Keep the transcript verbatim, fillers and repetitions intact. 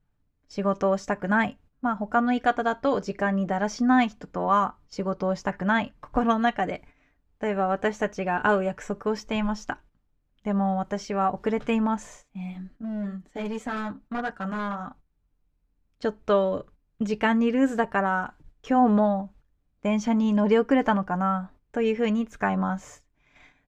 仕事をしたくない。まあ他の言い方だと時間にだらしない人とは仕事をしたくない。心の中で、例えば私たちが会う約束をしていました。でも私は遅れています。えー、うん、さゆりさん、まだかな？ちょっと時間にルーズだから今日も電車に乗り遅れたのかなというふうに使います。